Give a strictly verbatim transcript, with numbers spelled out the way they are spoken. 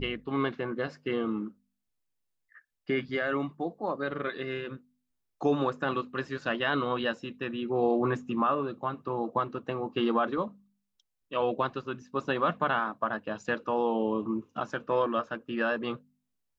que tú me tendrías que, que guiar un poco a ver eh, cómo están los precios allá, ¿no? Y así te digo un estimado de cuánto, cuánto tengo que llevar yo o cuánto estoy dispuesto a llevar para, para que hacer todo, hacer todas las actividades bien.